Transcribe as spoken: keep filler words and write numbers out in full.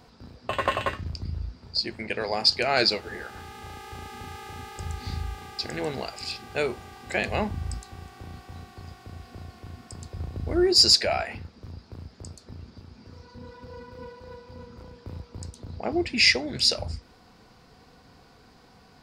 See if we can get our last guys over here. Is there anyone left? Oh, okay, well. Where is this guy? Why won't he show himself?